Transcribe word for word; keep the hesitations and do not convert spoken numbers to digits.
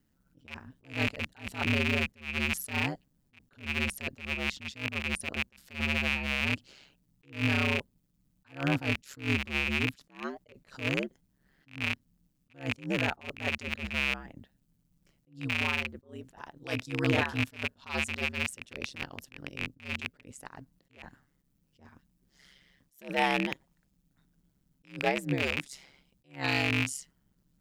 yeah, like I, I thought maybe like the reset could reset the relationship or reset like the family dynamic. Even though I don't know if I truly believed that it could, mm-hmm. but I think that that, that did go through my mind. You wanted to believe that, like you were yeah. looking for the positive in a situation that ultimately made you pretty sad. Yeah, yeah. So then you guys moved, and